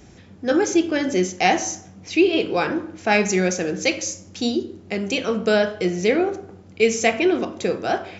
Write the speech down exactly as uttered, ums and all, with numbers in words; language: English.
Number sequence is S three eight one five zero seven six P and date of birth is zero is second of October